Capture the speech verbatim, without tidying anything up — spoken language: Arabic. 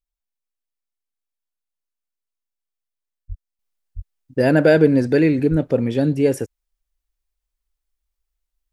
ده انا بقى بالنسبه لي الجبنه البارميجان دي اساسيه.